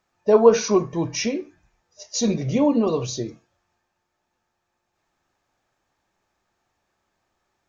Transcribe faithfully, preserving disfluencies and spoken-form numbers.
Tawacult učči tetten deg yiwen n uḍebsi.